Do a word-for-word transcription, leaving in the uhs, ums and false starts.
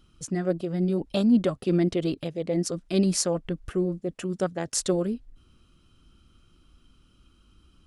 has never given you any documentary evidence of any sort to prove the truth of that story?